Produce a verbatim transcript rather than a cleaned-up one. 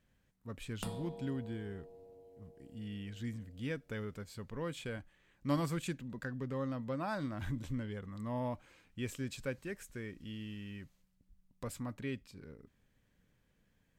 вообще живут люди, и жизнь в гетто, и вот это все прочее. Но оно звучит как бы довольно банально, наверное, но если читать тексты и посмотреть